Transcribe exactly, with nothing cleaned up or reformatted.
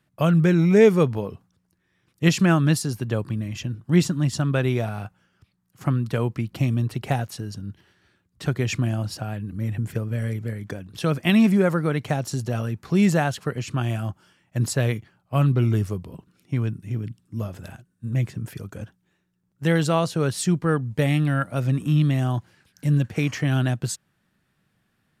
Unbelievable. Ishmael misses the Dopey Nation. Recently, somebody uh, from Dopey came into Katz's and took Ishmael aside, and it made him feel very, very good. So if any of you ever go to Katz's Deli, please ask for Ishmael and say, unbelievable. He would he would love that. It makes him feel good. There is also a super banger of an email in the Patreon episode.